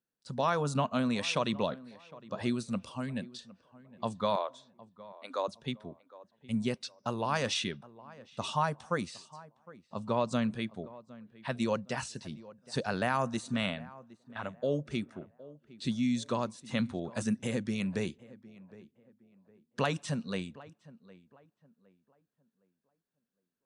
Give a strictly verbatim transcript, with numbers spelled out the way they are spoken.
Tobiah was not only a shoddy bloke, but he was an opponent of God and God's people. And yet Eliashib, the high priest of God's own people, had the audacity to allow this man, out of all people, to use God's temple as an Airbnb. Blatantly